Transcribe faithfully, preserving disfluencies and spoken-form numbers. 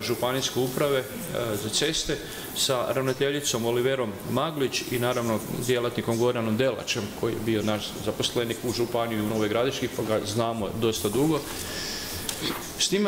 Županijske uprave za ceste sa ravnateljicom Oliverom Maglić i naravno djelatnikom Goranom Delačem koji je bio naš zaposlenik u županiji u Novoj Gradiški, pa ga znamo dosta dugo. S njima